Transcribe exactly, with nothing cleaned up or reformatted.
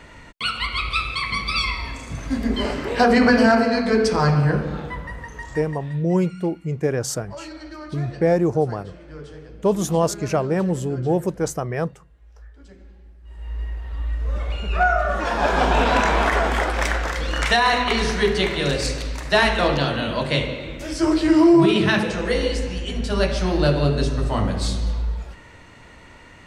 Have you been having a good time here? Tema muito interessante. O Império Romano. Todos nós que já lemos o Novo Testamento That is ridiculous. That oh no no no. Okay. That's so cute. We have to raise the intellectual level of this performance.